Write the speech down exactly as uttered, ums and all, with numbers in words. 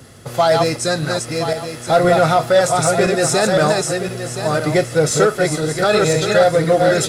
Five eighths end melt. How do we know how fast to spin this end melt? Well, if you get the surface of the cutting edge traveling over this